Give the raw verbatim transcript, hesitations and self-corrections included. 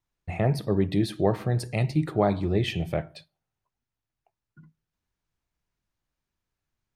Enhance or reduce warfarin's anticoagulation effect.